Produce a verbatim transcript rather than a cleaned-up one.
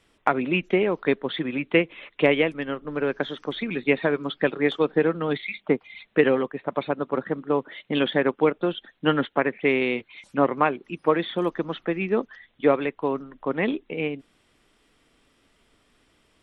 habilite o que posibilite que haya el menor número de casos posibles. Ya sabemos que el riesgo cero no existe, pero lo que está pasando, por ejemplo, en los aeropuertos no nos parece normal. Y por eso lo que hemos pedido, yo hablé con, con él, eh,